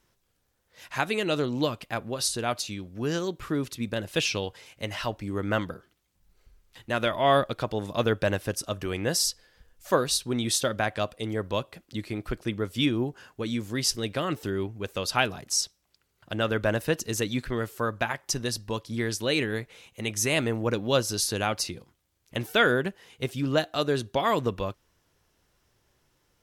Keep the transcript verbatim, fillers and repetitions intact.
Having another look at what stood out to you will prove to be beneficial and help you remember. Now, there are a couple of other benefits of doing this. First, when you start back up in your book, you can quickly review what you've recently gone through with those highlights. Another benefit is that you can refer back to this book years later and examine what it was that stood out to you. And third, if you let others borrow the book,